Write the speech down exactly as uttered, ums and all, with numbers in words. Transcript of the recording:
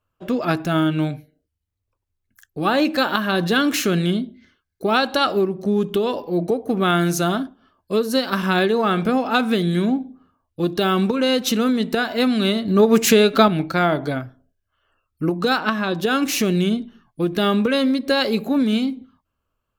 Abantu ataano wahika aha jankishoni kwata oruguuto orw'okubanza oze ahari wampeho Avenue otambure kiromita emwe n'obucweka mukaaga. Ruga aha jankishoni otambure mita ikumi